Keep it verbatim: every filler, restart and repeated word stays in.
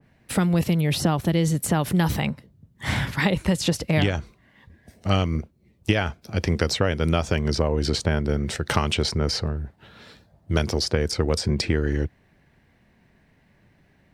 from within yourself that is itself nothing, right? That's just air. Yeah. Um, yeah, I think that's right. The nothing is always a stand-in for consciousness or mental states or what's interior.